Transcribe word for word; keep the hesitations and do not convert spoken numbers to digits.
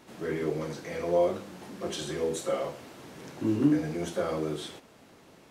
radio one's analog, which is the old style, mm-hmm. and the new style is